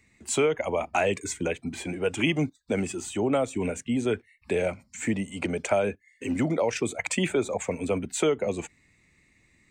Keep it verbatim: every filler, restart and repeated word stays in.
Bezirk, aber alt ist vielleicht ein bisschen übertrieben. Nämlich ist Jonas, Jonas Giese, der für die I G Metall im Jugendausschuss aktiv ist, auch von unserem Bezirk, also